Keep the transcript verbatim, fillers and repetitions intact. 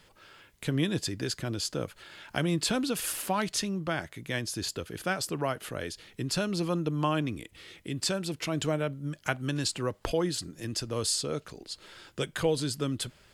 community, this kind of stuff. I mean, in terms of fighting back against this stuff, if that's the right phrase, in terms of undermining it, in terms of trying to ad- administer a poison into those circles that causes them to